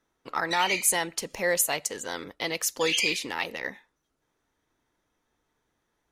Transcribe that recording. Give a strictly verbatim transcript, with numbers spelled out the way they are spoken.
are not exempt to parasitism and exploitation either.